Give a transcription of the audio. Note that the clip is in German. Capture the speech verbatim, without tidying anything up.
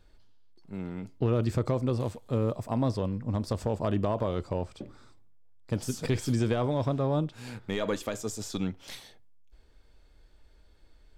Mhm. Oder die verkaufen das auf, äh, auf Amazon und haben es davor auf Alibaba gekauft. Kennst du, kriegst du diese Werbung auch andauernd? Nee, aber ich weiß, dass das so ein